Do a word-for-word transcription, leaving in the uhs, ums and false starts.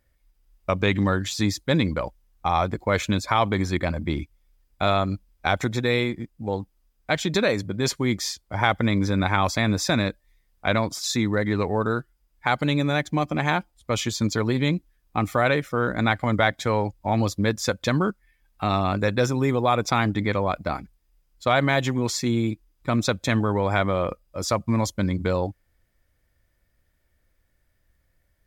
a big emergency spending bill. Uh, the question is, how big is it going to be? Um, after today, well, actually today's, but this week's happenings in the House and the Senate, I don't see regular order happening in the next month and a half, especially since they're leaving on Friday for and not coming back till almost mid-September. Uh, that doesn't leave a lot of time to get a lot done. So I imagine we'll see come September, we'll have a, a supplemental spending bill.